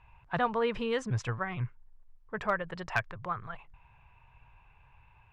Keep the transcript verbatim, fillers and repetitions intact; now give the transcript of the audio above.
"I don't believe he is Mister Vrain," retorted the detective bluntly.